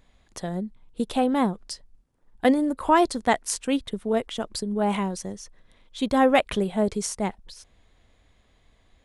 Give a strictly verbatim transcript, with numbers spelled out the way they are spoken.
Turn, he came out, and in the quiet of that street of workshops and warehouses, she directly heard his steps.